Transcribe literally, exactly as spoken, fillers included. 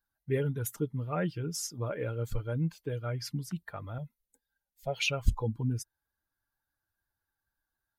Während des Dritten Reiches war er Referent der Reichsmusikkammer, Fachschaft Komponist.